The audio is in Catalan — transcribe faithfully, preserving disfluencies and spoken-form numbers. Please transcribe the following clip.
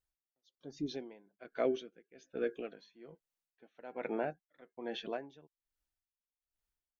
És precisament a causa d'aquesta declaració que fra Bernat reconeix l'àngel com a sant.